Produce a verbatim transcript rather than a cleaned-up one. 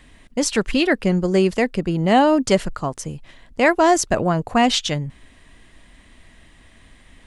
Mister Peterkin believed there could be no difficulty. There was but one question.